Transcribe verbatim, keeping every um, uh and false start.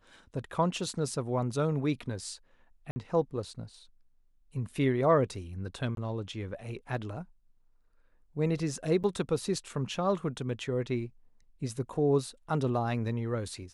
that consciousness of one's own weakness and helplessness, inferiority in the terminology of A. Adler, when it is able to persist from childhood to maturity, is the cause underlying the neuroses.